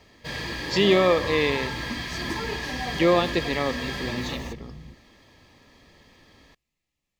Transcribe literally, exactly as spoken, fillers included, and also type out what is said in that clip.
Sí, yo, eh, yo antes miraba películas así, pero